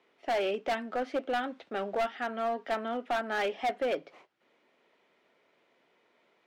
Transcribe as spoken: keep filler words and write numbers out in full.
Allai ei dangos i blant mewn gwahanol ganolfannau hefyd.